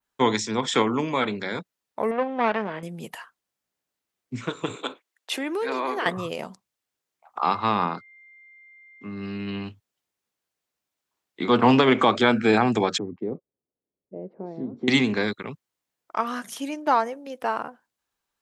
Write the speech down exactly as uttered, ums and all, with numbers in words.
보겠습니다. 혹시 얼룩말인가요? 얼룩말은 아닙니다. 줄무늬는 야. 아니에요. 아하. 음. 이거 정답일 것 같긴 한데 한 번 더 맞춰 볼게요. 네 혹시 좋아요. 기린인가요 그럼? 아 기린도 아닙니다.